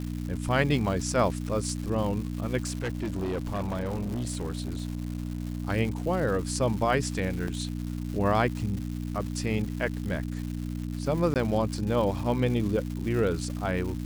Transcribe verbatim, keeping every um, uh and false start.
and finding myself thus thrown unexpectedly upon my own resources, I inquire of some bystanders where I can obtain ekmek. Some of them want to know how many liras I